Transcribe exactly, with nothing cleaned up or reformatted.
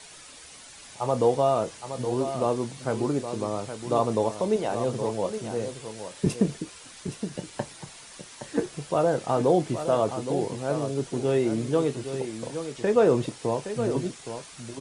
아마 너가 아마 모르, 너가 나도 잘 모르겠지만 잘 너 아마 너가 서민이 아니어서 그런 거 같은데 족발은 아 너무 비싸가지고 아, 너무 비싸가지고. 도저히 인정해줄 수가 없어. 최고의 음식 조합 최고의 음식 조합